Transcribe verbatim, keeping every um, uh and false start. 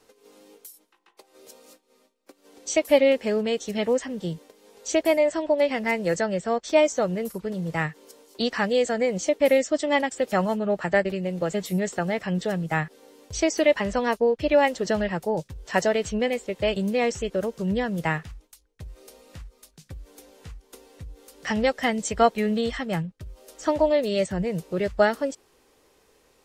실패를 배움의 기회로 삼기. 실패는 성공을 향한 여정에서 피할 수 없는 부분입니다. 이 강의에서는 실패를 소중한 학습 경험으로 받아들이는 것의 중요성을 강조합니다. 실수를 반성하고 필요한 조정을 하고 좌절에 직면했을 때 인내할 수 있도록 독려합니다. 강력한 직업 윤리 함양. 성공을 위해서는 노력과 헌신